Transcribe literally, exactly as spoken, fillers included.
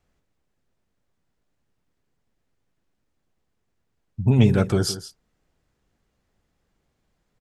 Mira, tú es.